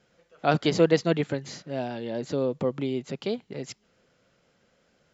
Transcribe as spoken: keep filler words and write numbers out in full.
Okay, so there's no difference. Yeah, yeah. So probably it's okay. It's